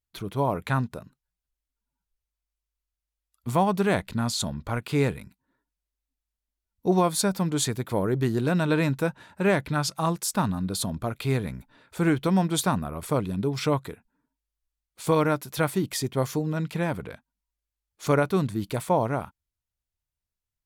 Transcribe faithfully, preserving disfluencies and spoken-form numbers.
trottoarkanten. Vad räknas som parkering? Oavsett om du sitter kvar i bilen eller inte räknas allt stannande som parkering, förutom om du stannar av följande orsaker. För att trafiksituationen kräver det. För att undvika fara.